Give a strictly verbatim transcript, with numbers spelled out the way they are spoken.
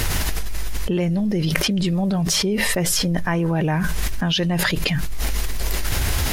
Les noms des victimes du monde entier fascinent Aiwala, un jeune Africain.